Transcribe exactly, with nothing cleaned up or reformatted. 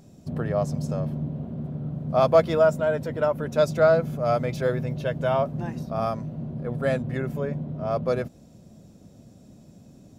It's pretty awesome stuff. Uh, Bucky, last night I took it out for a test drive, uh, make sure everything checked out. Nice. Um, it ran beautifully, uh, but if